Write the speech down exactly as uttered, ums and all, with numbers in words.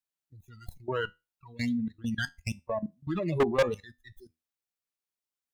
And so this is where Dwayne and the Green Knight came from. We don't know who wrote it. it it's